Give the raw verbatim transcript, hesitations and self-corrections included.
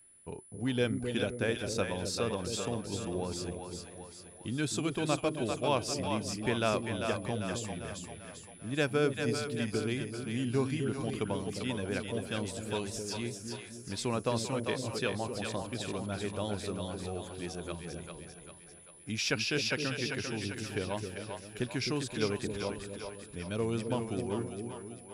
Willem prit la tête et s'avança dans le sombre boisé. Il ne se retourna pas pour voir si Lady Pella ou Gacombe le suivaient. Ni la veuve déséquilibrée, ni l'horrible contrebandier n'avaient la confiance du forestier, mais son attention était entièrement concentrée sur le marais dense de mangroves qui les avait environnés. Ils cherchaient chacun quelque chose de différent, quelque chose qui leur était propre, mais malheureusement pour eux,